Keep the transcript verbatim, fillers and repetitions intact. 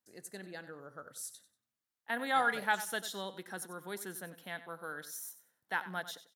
it's going to be under-rehearsed. And we already have such little, because we're voices and can't rehearse that much